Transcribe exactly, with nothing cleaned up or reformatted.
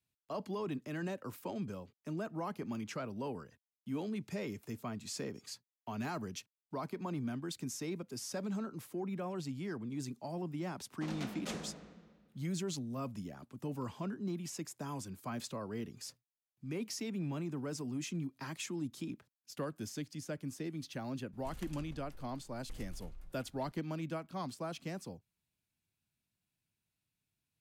Upload an internet or phone bill and let Rocket Money try to lower it. You only pay if they find you savings. On average, Rocket Money members can save up to seven hundred forty dollars a year when using all of the app's premium features. Users love the app with over one hundred eighty-six thousand five-star ratings. Make saving money the resolution you actually keep. Start the sixty-second savings challenge at rocketmoney.com slash cancel. That's rocketmoney.com slash cancel.